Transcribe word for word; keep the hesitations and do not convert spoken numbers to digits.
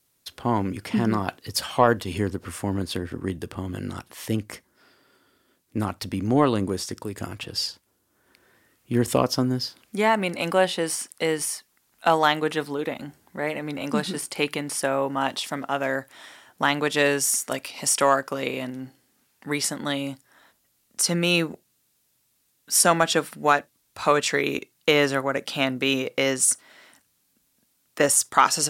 this poem, you cannot, mm-hmm. it's hard to hear the performance or to read the poem and not think, not to be more linguistically conscious. Your thoughts on this? Yeah, I mean, English is is a language of looting, right? I mean, English mm-hmm. has taken so much from other languages, like historically and recently. To me, so much of what poetry is or what it can be is this process